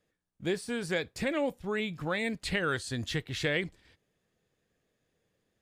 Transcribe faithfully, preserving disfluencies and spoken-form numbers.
This is at ten oh three Grand Terrace in Chickasha.